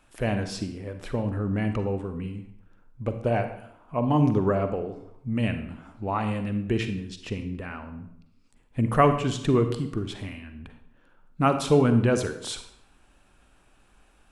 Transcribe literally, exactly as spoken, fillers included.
Fantasy had thrown her mantle over me, but that, among the rabble, men, lion ambition is chained down, and crouches to a keeper's hand. Not so in deserts,